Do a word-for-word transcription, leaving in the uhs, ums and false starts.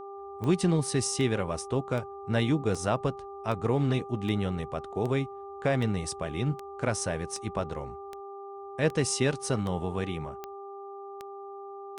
Вытянулся с северо-востока на юго-запад огромной удлиненной подковой каменный исполин, красавец ипподром. Это сердце Нового Рима.